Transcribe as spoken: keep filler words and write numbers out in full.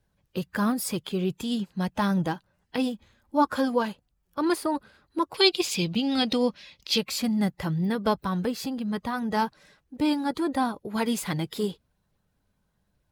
Account ꯁꯦꯀ꯭ꯌꯨꯔꯤꯇꯤꯒꯤ ꯃꯇꯥꯡꯗ ꯑꯩ ꯋꯥꯈꯜ ꯋꯥꯏ, ꯑꯃꯁꯨꯡ ꯃꯈꯣꯏꯒꯤ ꯁꯦꯚꯤꯡ ꯑꯗꯨ ꯆꯦꯛꯁꯤꯟꯅ ꯊꯝꯅꯕ ꯄꯥꯝꯕꯩꯁꯤꯡꯒꯤ ꯃꯇꯥꯡꯗ ꯕꯦꯡꯛ ꯑꯗꯨꯗ ꯋꯥꯔꯤ ꯁꯥꯅꯈꯤ ꯫